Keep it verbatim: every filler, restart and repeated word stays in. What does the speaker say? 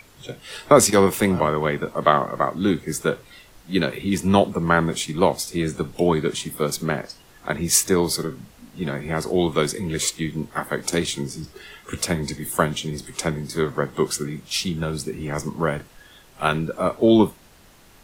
That's the other thing, by the way, that about about Luke is that, you know, he's not the man that she lost. He is the boy that she first met, and he's still sort of, you know, he has all of those English student affectations. He's pretending to be French, and he's pretending to have read books that he, she knows that he hasn't read, and uh, all of